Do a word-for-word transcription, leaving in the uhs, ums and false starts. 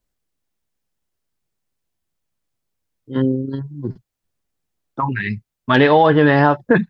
อืมตรงไหนมาริโอใช่ไหมครับ